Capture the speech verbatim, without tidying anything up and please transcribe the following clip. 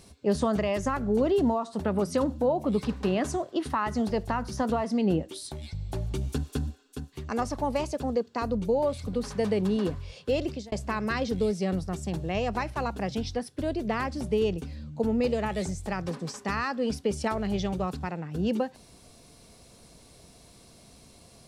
Eu sou Andréa Zaguri e mostro para você um pouco do que pensam e fazem os deputados estaduais mineiros. A nossa conversa é com o deputado Bosco, do Cidadania. Ele, que já está há mais de doze anos na Assembleia, vai falar para a gente das prioridades dele, como melhorar as estradas do estado, em especial na região do Alto Paranaíba,